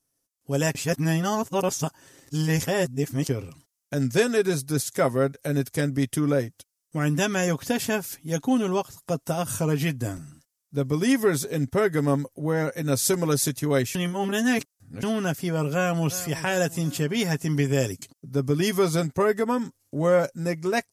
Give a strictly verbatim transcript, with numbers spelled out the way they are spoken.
And then it is discovered and it can be too late. وعندما يكتشف يكون الوقت قد تأخر جدا. The believers in Pergamum were in a similar situation. The believers in Pergamum were neglecting